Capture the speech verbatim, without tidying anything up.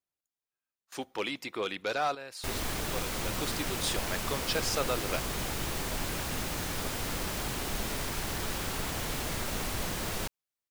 Fu politico liberale e sostenitore della Costituzione concessa dal re.